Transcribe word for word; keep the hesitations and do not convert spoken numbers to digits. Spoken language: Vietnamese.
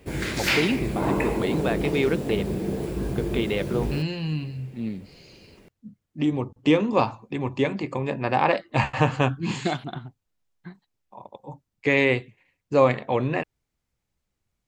Một tiếng thì phải, vượt biển và cái view rất đẹp, cực kỳ đẹp luôn. Ừm. Ừm. Đi một tiếng cơ à? Đi một tiếng thì công nhận là đã đấy. Ô kê, rồi, ổn đấy.